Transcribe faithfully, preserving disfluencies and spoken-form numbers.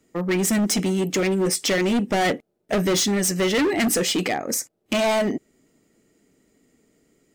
a reason to be joining this journey, but a vision is a vision, and so she goes. And